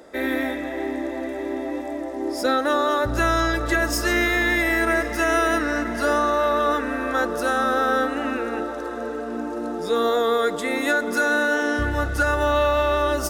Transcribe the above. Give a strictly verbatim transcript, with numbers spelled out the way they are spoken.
صلاة كثيرة تامة زاكية متواصلة